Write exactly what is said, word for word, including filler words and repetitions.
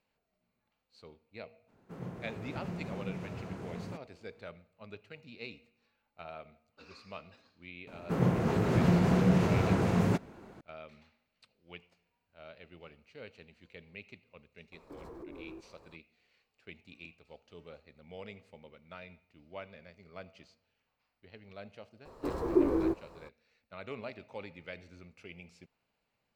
So, yeah. And the other thing I wanted to mention before I start is that um, on the twenty-eighth um, of this month, we uh, um, with uh, everyone in church, and if you can make it on the twentieth or twenty-eighth, Saturday, twenty-eighth of October in the morning from about nine to one, and I think lunch is, we're having lunch after that? Yes, we're having lunch after that. Now, I don't like to call it evangelism training.